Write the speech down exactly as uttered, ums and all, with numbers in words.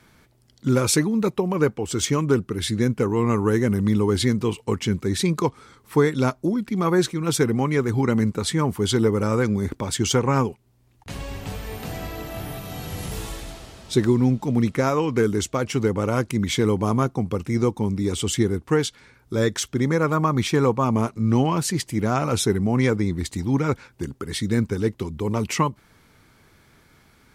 La segunda toma de posesión del presidente Ronald Reagan en mil novecientos ochenta y cinco fue la última vez que una ceremonia de juramentación fue celebrada en un espacio cerrado. Según un comunicado del despacho de Barack y Michelle Obama compartido con The Associated Press, la ex primera dama Michelle Obama no asistirá a la ceremonia de investidura del presidente electo Donald Trump.